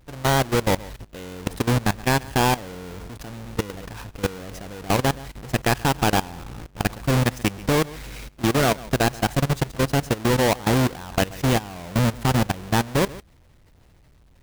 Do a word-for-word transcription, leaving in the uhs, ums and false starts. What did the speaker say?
enfermar, bueno, eh, esto es una caja, eh, justamente la caja que vais a ver ahora, esa caja para, para coger un extintor, y bueno, tras hacer muchas cosas, eh, luego ahí aparecía un infame bailando,